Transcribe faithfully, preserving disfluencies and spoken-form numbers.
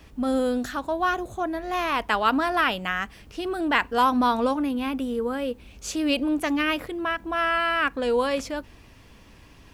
มึงเขาก็ว่าทุกคนนั่นแหละแต่ว่าเมื่อไหร่นะที่มึงแบบลองมองโลกในแง่ดีเว้ยชีวิตมึงจะง่ายขึ้นมากๆเลยเว้ยเชื่อ